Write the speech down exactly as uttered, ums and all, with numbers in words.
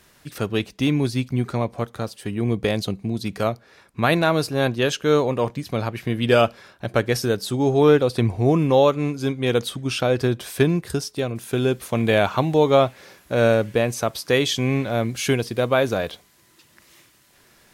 Musikfabrik, dem Musik-Newcomer-Podcast für junge Bands und Musiker. Mein Name ist Lennart Jeschke und auch diesmal habe ich mir wieder ein paar Gäste dazugeholt. Aus dem hohen Norden sind mir dazugeschaltet Finn, Christian und Philipp von der Hamburger äh, Band Substation. Ähm, schön, dass ihr dabei seid.